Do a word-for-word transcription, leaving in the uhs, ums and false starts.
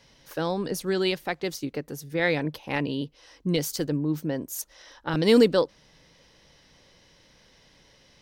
film is really effective. So you get this very uncanniness to the movements. Um, and they only built